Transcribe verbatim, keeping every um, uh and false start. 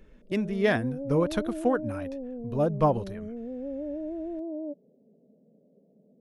In the end, though it took a fortnight, blood bubbled him.